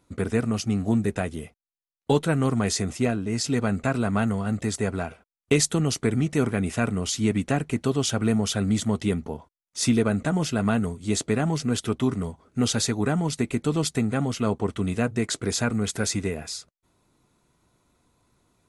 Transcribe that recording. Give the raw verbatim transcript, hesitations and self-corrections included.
perdernos ningún detalle. Otra norma esencial es levantar la mano antes de hablar. Esto nos permite organizarnos y evitar que todos hablemos al mismo tiempo. Si levantamos la mano y esperamos nuestro turno, nos aseguramos de que todos tengamos la oportunidad de expresar nuestras ideas.